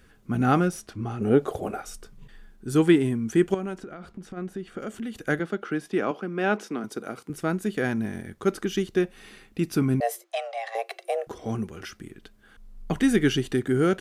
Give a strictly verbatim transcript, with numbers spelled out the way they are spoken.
Mein Name ist Manuel Kronast. So wie im Februar neunzehnhundertachtundzwanzig veröffentlicht Agatha Christie auch im März neunzehnhundertachtundzwanzig eine Kurzgeschichte, die zumindest indirekt in Cornwall spielt. Auch diese Geschichte gehört